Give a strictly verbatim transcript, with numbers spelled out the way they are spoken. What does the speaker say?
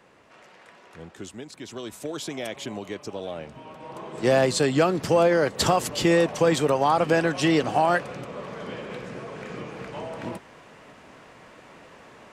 And Kuzminskis really forcing action will get to the line. Yeah, he's a young player, a tough kid, plays with a lot of energy and heart.